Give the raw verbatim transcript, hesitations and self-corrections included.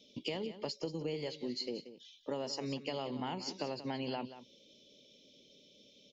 Miquel, pastor d'ovelles vull ser, però de Sant Miquel al març que les mani l'amo.